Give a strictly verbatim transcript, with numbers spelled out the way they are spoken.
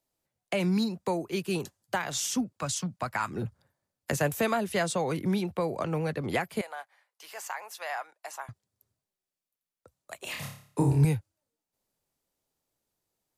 er i min bog ikke en, der er super, super gammel. Altså en femoghalvfjerds-årig i min bog, og nogle af dem, jeg kender, de kan sagtens være, altså, ja, unge.